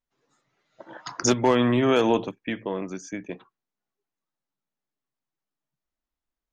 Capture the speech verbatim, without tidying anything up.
The boy knew a lot of people in the city.